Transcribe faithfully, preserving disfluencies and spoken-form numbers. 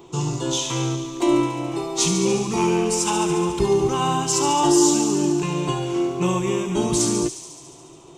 집문을 사려 돌아섰을 때 너의 모습